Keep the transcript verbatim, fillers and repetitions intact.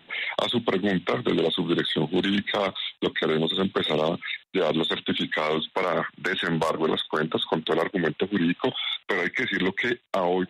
A su pregunta, desde la subdirección jurídica, lo que haremos es empezar a llevar los certificados para desembargo de las cuentas con todo el argumento jurídico, pero hay que decirlo que a hoy